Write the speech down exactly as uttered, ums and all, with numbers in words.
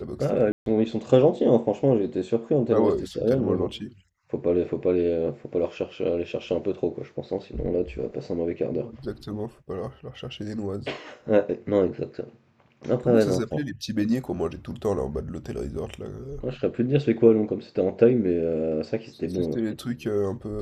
Starbucks. Ah, ils sont, ils sont très gentils, hein, franchement, j'ai été surpris en Ah tellement ouais, ils c'était sont sérieux, mais tellement bon. gentils. Faut pas les, faut pas les, euh, faut pas leur chercher, aller chercher un peu trop, quoi, je pense, hein, sinon là, tu vas passer un mauvais quart d'heure. Exactement, faut pas leur, leur chercher des noises. Ouais, ouais, non, exactement. Après, Comment ouais, ça non, s'appelait fran- les petits beignets qu'on mangeait tout le temps là en bas de l'hôtel resort là? euh, moi, je serais plus de dire c'est quoi, long, comme c'était en taille, mais euh, c'est vrai qu'ils étaient C'était bons, c'était hein. les trucs euh, un peu